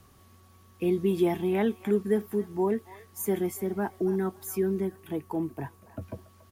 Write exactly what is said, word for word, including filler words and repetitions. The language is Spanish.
El Villarreal Club de Fútbol se reserva una opción de recompra.